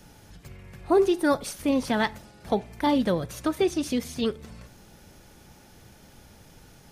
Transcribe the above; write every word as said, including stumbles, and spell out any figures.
本日の出演者は北海道千歳市出身